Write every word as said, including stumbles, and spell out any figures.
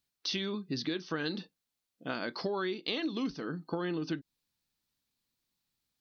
to his good friend uh, Corey and Luther. Corey and Luther